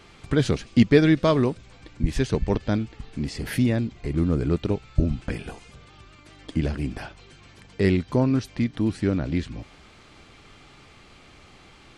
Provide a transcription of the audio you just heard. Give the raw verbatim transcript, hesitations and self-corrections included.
presos. Y Pedro y Pablo ni se soportan ni se fían el uno del otro un pelo. Y la guinda: el constitucionalismo.